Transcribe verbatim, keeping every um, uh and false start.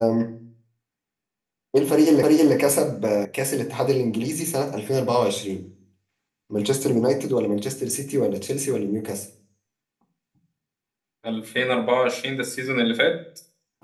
أم، ايه الفريق اللي الفريق اللي كسب آه، كأس الاتحاد الإنجليزي سنة ألفين وأربعة وعشرين؟ مانشستر يونايتد ولا مانشستر سيتي ولا تشيلسي ولا نيوكاسل؟ ألفين وأربعة وعشرين ده السيزون اللي فات.